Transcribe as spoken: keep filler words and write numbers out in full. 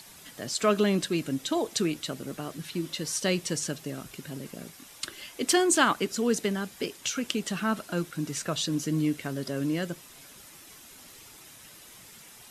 They're struggling to even talk to each other about the future status of the archipelago. It turns out it's always been a bit tricky to have open discussions in New Caledonia. The